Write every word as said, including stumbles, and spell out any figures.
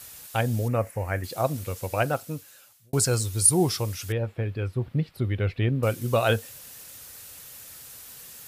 einen Monat vor Heiligabend oder vor Weihnachten, wo es ja sowieso schon schwer fällt, der Sucht nicht zu widerstehen, weil überall